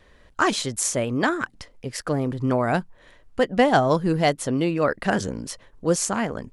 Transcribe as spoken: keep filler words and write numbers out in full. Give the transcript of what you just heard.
"I should say not!" exclaimed Nora. But Belle, who had some New York cousins, was silent.